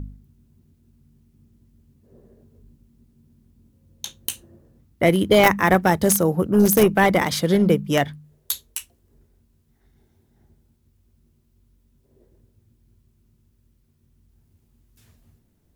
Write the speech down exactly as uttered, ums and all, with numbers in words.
ɗari ɗaya a raba ta sau hudu zai bada ashirin da biyar.